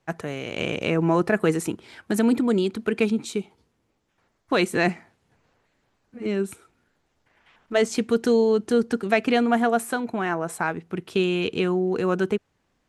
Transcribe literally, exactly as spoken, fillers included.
Exato, é, é é uma outra coisa, assim. Mas é muito bonito porque a gente. Pois é, mesmo. Mas, tipo, tu, tu, tu vai criando uma relação com ela, sabe? Porque eu, eu adotei.